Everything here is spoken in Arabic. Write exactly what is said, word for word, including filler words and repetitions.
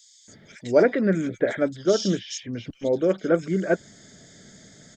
ولكن الت إحنا دلوقتي مش مش موضوع اختلاف جيل قد